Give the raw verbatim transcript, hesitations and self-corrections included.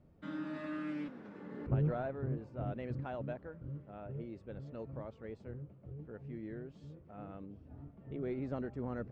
My driver, his uh, name is Kyle Becker. Uh, he's been a snowcross racer for a few years. Um, he, he's under two hundred